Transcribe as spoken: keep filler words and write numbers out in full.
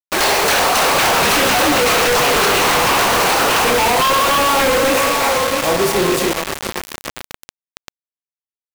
Obviously,